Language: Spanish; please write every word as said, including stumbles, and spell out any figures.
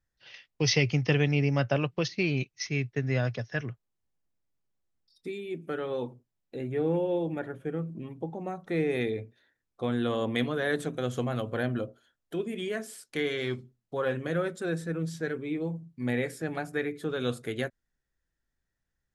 Pues si hay que intervenir y matarlos, pues sí, sí tendría que hacerlo. Sí, pero eh, yo me refiero un poco más que con los mismos derechos que los humanos. Por ejemplo, ¿tú dirías que por el mero hecho de ser un ser vivo merece más derechos de los que ya